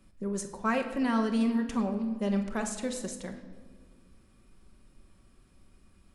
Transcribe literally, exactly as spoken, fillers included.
There was a quiet finality in her tone that impressed her sister.